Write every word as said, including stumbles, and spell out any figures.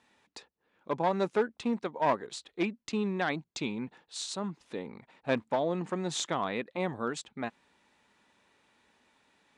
Upon the thirteenth of August, eighteen nineteen, something had fallen from the sky at Amherst, Massachusetts.